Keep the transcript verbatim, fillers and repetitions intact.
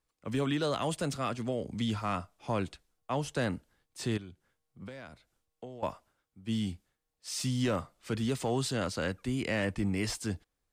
Og vi har jo lige lavet afstandsradio, hvor vi har holdt afstand til hvert ord, vi siger. Fordi jeg forudser altså, at det er det næste,